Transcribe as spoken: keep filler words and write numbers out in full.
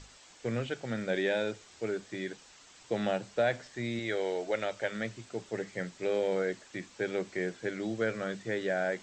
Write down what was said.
¿Tú nos recomendarías, por decir, tomar taxi o, bueno, acá en México, por ejemplo, existe lo que es el Uber, no sé si allá